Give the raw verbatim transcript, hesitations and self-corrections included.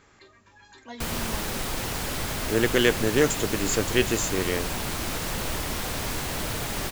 великолепный век сто пятьдесят третья серия.